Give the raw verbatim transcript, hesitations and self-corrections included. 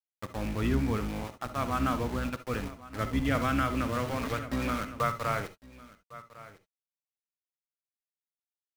akombo y'umurimo atabana bagwenda kore ngabidi abana abuna barabono batunga bakorage bakorage